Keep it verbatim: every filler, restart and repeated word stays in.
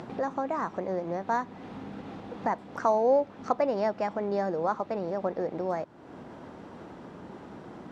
แล้วเขาด่าคนอื่นด้วยปะแบบเขาเขาเป็นอย่างนี้กับแกคนเดียวหรือว่าเขาเป็นอย่างนี้กับคนอื่นด้วย